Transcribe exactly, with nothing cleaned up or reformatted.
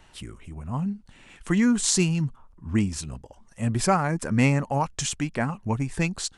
you," he went on, "for you seem reasonable, and besides, a man ought to speak out what he thinks